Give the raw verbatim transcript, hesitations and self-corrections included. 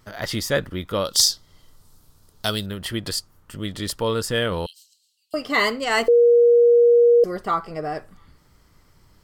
as you said, we've got. I mean, should we just should we do spoilers here, or we can? Yeah, I think we're talking about.